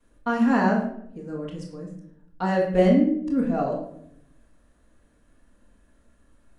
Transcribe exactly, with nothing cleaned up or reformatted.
I have, he lowered his voice, I have been through hell.